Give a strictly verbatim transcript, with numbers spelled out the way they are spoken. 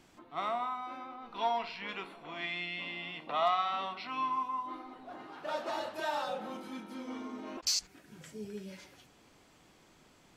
Un grand jus de fruits par jour. Ta ta ta, mon doudou. C'est...